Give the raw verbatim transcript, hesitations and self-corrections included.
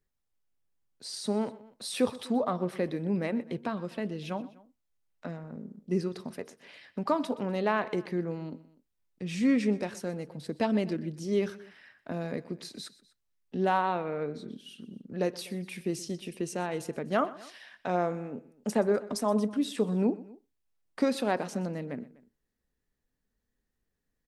sont surtout un reflet de nous-mêmes et pas un reflet des gens, euh, des autres en fait. Donc quand on est là et que l'on juge une personne et qu'on se permet de lui dire euh, écoute, là, euh, là-dessus, tu fais ci, tu fais ça et c'est pas bien, euh, ça, veut, ça en dit plus sur nous que sur la personne en elle-même.